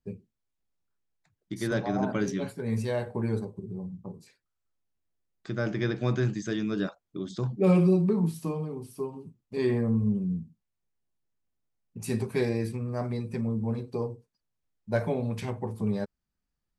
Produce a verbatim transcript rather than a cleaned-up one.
Sí. ¿Y qué Es tal? ¿Qué tal te una, es una pareció? experiencia curiosa, pues, me parece. ¿Qué tal? ¿Qué, cómo te sentiste yendo allá? ¿Te gustó? La verdad me gustó, me gustó. Eh, siento que es un ambiente muy bonito, da como muchas oportunidades.